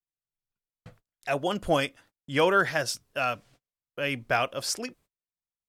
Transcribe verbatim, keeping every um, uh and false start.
At one point, Yoder has uh, a bout of sleep